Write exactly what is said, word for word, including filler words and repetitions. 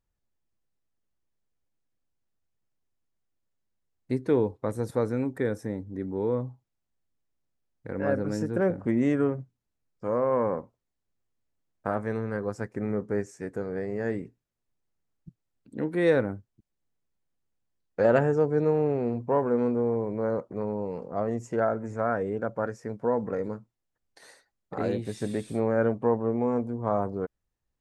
E tu, passas fazendo o quê assim? De boa? Era É, mais ou pra menos ser o quê? tranquilo, só tava vendo um negócio aqui no meu P C também, e aí? O que era? Era resolvendo um, um problema no, no, no- ao inicializar ele, aparecia um problema. Aí eu percebi que Ixi. não era um problema do hardware.